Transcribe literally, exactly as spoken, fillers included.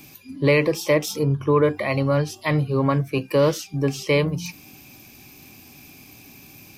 Later sets included animals and human figures the same age.